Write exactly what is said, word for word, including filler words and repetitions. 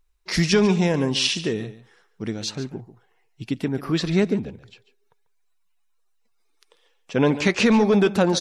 규정해야 하는 시대에 우리가 살고 있기 때문에 그것을 해야 된다는 거죠. 저는 캐캐 묵은 듯한